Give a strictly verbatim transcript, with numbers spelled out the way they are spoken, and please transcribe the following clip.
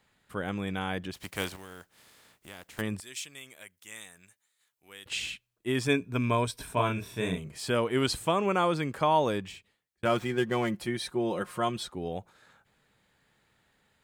for Emily and I, just because we're, yeah, transitioning again, which isn't the most fun thing. So it was fun when I was in college. I was either going to school or from school.